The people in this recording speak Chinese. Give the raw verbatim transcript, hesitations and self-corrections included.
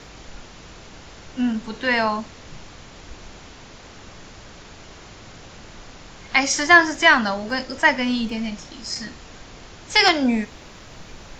嗯，不对哦。哎，实际上是这样的，我跟再给你一点点提示，这个女